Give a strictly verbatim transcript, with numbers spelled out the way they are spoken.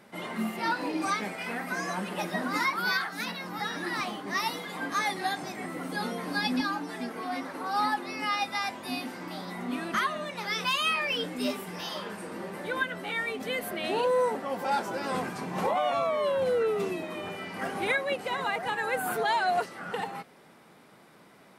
I love it so much. I want to go on all the rides at Disney. I want to marry Disney. You want to marry Disney? Woo, go fast now. Woo! Here we go. I thought it was slow.